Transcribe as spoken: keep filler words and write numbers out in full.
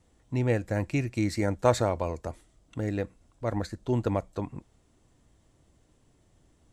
nimeltään Kirgisian tasavalta, meille varmasti tuntematon